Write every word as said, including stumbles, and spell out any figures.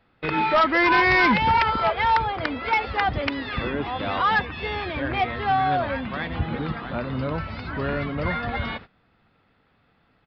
Go Greening! Owen and Jacob and Austin and Mitchell and... Right in the middle, square in the middle.